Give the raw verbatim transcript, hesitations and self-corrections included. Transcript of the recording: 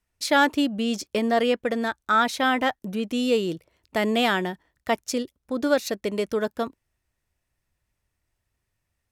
ആഷാധി beige എന്നറിയപ്പെടുന്ന ആഷാഢ ദ്വിതീയയിൽ തന്നെയാണ് കച്ചിൽ പുതുവർഷത്തിന്റെ തുടക്കം കുറിക്കുന്നത്.